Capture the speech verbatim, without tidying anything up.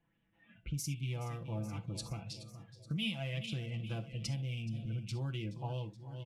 P C V R or an Oculus Quest. For me, I actually ended up attending the majority of all